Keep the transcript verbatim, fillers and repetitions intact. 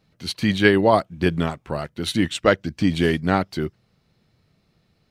This T J Watt did not practice. You expected T J not to.